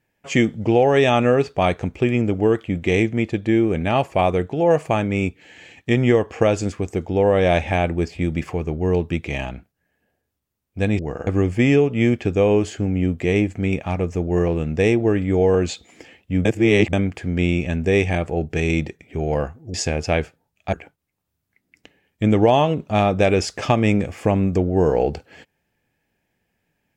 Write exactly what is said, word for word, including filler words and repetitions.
you glory on earth by completing the work you gave me to do. And now, Father, glorify me in your presence with the glory I had with you before the world began. Then he were, I have revealed you to those whom you gave me out of the world, and they were yours. You gave them to me, and they have obeyed your, he says, I've, I've in the wrong uh, that is coming from the world,